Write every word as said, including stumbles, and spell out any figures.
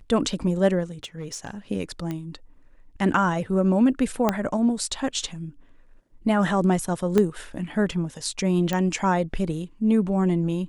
"Don't take me literally, Teresa," he explained. And I, who a moment before had almost touched him, now held myself aloof and heard him with a strange, untried pity, newborn in me,